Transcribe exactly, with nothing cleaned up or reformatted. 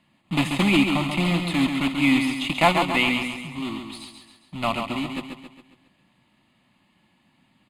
The three continued to produce Chicago-based groups, notably the